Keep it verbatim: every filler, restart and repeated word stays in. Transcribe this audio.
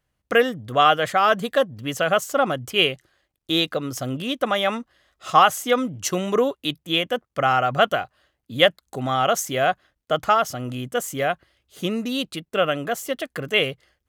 April द्वादशाधिकद्विसहस्रमध्ये एकं सङ्गीतमयं हास्यं झुम्रू इत्येतत् प्रारभत, यत् कुमारस्य तथा सङ्गीतस्य, हिन्दीचित्ररङ्गस्य च कृते